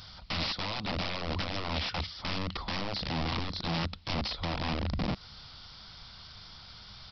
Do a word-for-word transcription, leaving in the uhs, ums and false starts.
I saw the bear whether I should find coins and goods in it, and so on.